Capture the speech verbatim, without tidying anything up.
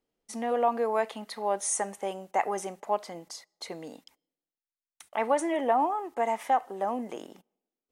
was no longer working towards something that was important to me. I wasn't alone, but I felt lonely.